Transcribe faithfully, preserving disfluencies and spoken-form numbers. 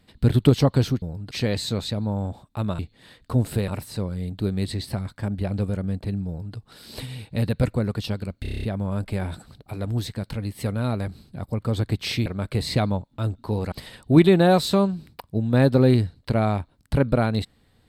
per tutto ciò che è successo. Siamo amati con Ferzo e in due mesi sta cambiando veramente il mondo, ed è per quello che ci aggrappiamo anche a, alla musica tradizionale, a qualcosa che ci ferma, che siamo ancora. Willie Nelson, un medley tra tre brani